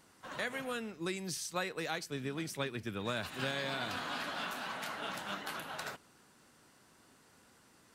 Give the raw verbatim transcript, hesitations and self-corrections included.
Everyone leans slightly... Actually, they lean slightly to the left. They, uh...